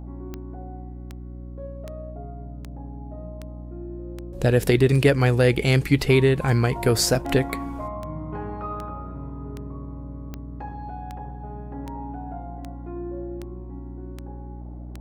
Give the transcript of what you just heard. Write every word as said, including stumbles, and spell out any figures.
That if they didn't get my leg amputated, I might go septic.